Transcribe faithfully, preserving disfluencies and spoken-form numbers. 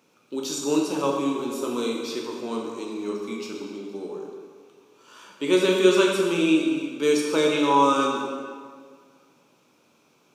which is going to help you in some way, shape, or form in your future moving forward. Because it feels like to me, there's planning on